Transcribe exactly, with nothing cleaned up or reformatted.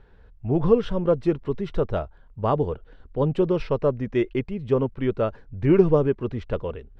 মুঘল সাম্রাজ্যের প্রতিষ্ঠাতা বাবর পঞ্চদশ শতাব্দীতে এটির জনপ্রিয়তা দৃঢ়ভাবে প্রতিষ্ঠা করেন।